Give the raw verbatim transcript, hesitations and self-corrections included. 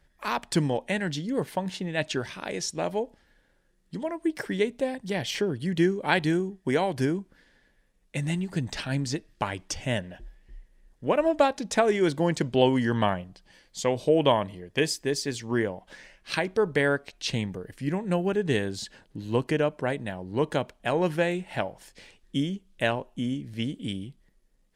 optimal energy. You are functioning at your highest level. You want to recreate that? Yeah, sure. You do. I do. We all do. And then you can times it by ten. What I'm about to tell you is going to blow your mind. So hold on here. This, this is real. Hyperbaric chamber. If you don't know what it is, look it up right now. Look up Eleve Health. E L E V E